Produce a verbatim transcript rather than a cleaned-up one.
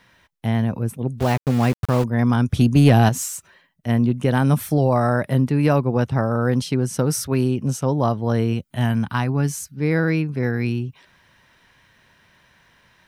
and it was a little black and white program on P B S, and you'd get on the floor and do yoga with her, and she was so sweet and so lovely, and I was very, very